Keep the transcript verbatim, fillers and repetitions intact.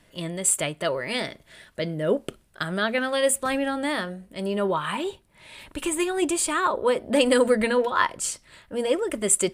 in the state that we're in. But nope, I'm not going to let us blame it on them. And you know why? Because they only dish out what they know we're going to watch. I mean, they look at the statistics